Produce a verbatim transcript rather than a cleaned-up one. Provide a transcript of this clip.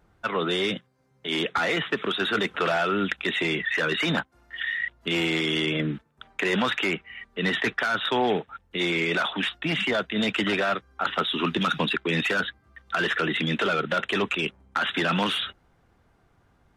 rodee eh, a este proceso electoral que se, se avecina. Eh, creemos que en este caso eh, la justicia tiene que llegar hasta sus últimas consecuencias al esclarecimiento de la verdad, que es lo que aspiramos